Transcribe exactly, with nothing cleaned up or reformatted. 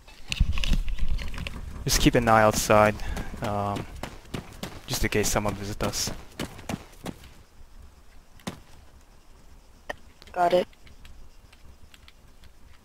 Just keep an eye outside, um, just in case someone visits us. Got it.